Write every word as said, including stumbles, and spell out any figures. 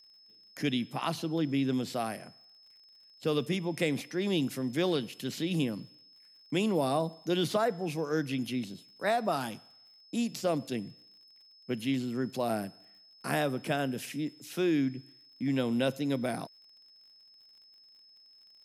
Could he possibly be the Messiah? So the people came streaming from village to see him. Meanwhile, the disciples were urging Jesus, Rabbi, eat something. But Jesus replied, I have a kind of food you know nothing about.